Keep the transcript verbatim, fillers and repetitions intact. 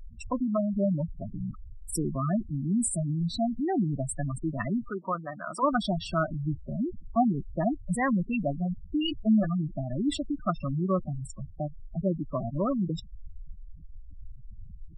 Obi-Wanból megtudunk. Szóval én személyesen nem éreztem az irányt, hogy gond lenne az olvasással, viszont emlékszem az elmúlt években két olyan anyukára is, akik hasonlóról panaszkodtak. Az egyik arról, hogy